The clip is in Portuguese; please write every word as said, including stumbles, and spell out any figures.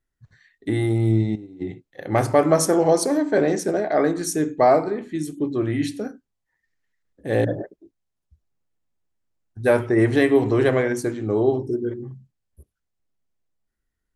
E, mas Padre Marcelo Rossi é uma referência, né? Além de ser padre, fisiculturista, já teve, já engordou, já emagreceu de novo, teve-